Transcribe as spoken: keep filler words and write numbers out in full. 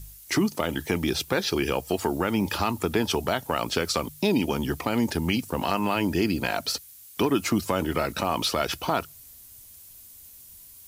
TruthFinder can be especially helpful for running confidential background checks on anyone you're planning to meet from online dating apps. Go to truthfinder dot com slash pod.